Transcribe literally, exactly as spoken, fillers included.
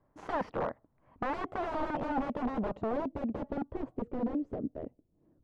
Så här står. När jag till honom invigde vi vårt nu byggda fantastiska djurcenter.